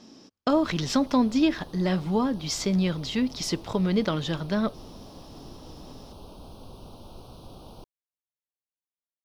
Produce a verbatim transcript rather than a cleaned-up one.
Or ils entendirent la voix du Seigneur Dieu qui se promenait dans le jardin